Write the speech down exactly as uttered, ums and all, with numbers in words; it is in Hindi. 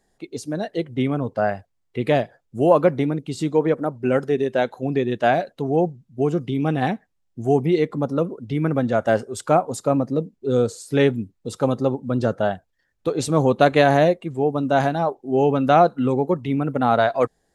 कि इसमें ना एक डीमन होता है, ठीक है। वो अगर डीमन किसी को भी अपना ब्लड दे देता है, खून दे देता है, तो वो वो जो डीमन है वो भी एक मतलब डीमन बन जाता है, उसका उसका मतलब स्लेव उसका मतलब बन जाता है। तो इसमें होता क्या है कि वो बंदा है ना, वो बंदा लोगों को डीमन बना रहा है, और